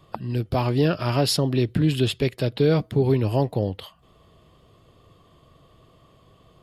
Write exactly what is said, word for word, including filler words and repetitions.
ne parvient à rassembler plus de spectateurs pour une rencontre.